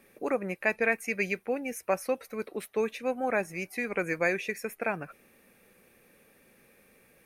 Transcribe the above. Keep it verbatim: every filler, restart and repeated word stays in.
уровне кооперативы Японии способствуют устойчивому развитию в развивающихся странах.